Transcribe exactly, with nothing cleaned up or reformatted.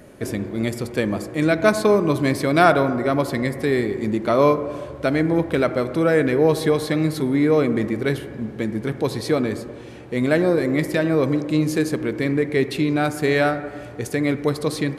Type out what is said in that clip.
en estos temas. En la caso nos mencionaron, digamos, en este indicador, también vemos que la apertura de negocios se han subido en veintitrés, veintitrés posiciones. En, el año, en este año dos mil quince se pretende que China sea, esté en el puesto ciento